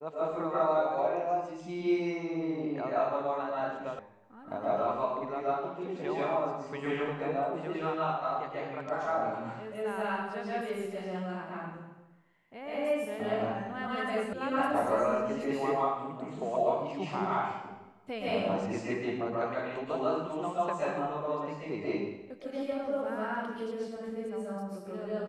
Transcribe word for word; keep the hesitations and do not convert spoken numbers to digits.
Ela foi pra lá agora, ela disse que ela mora no Natal. Ela Caramba. falou que lá não tem feijão, ela disse que o feijão que tem é o feijão de Natal, que aqui é pra caramba. Exato, já vi esse feijão enlatado. É estranho, não é a mesma coisa. Agora ela disse que tem um hábito muito forte de churrasco. Tem. Mas que tem praticamente todas as no final de semana, eles têm que ter. Eu queria provar que eu vejo na televisão os programas.